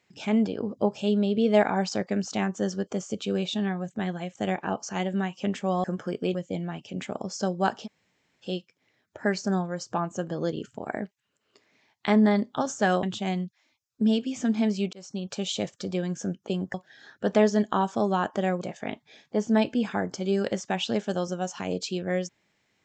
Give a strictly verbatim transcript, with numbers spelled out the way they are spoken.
can do. Okay, maybe there are circumstances with this situation or with my life that are outside of my control, completely within my control. So what can I take personal responsibility for? And then also mention, maybe sometimes you just need to shift to doing something, but there's an awful lot that are different. This might be hard to do, especially for those of us high achievers.